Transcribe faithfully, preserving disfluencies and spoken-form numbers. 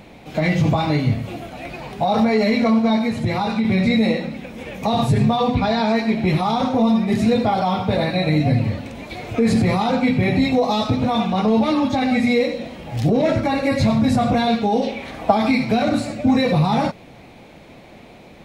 कहीं छुपा नहीं है। और मैं यही कहूँगा कि इस बिहार की बेटी ने अब जिम्मा उठाया है कि बिहार को हम निचले पायदान पे रहने नहीं देंगे। तो इस बिहार की बेटी को आप इतना मनोबल ऊंचा कीजिए वोट करके छब्बीस अप्रैल को, ताकि गर्व पूरे भारत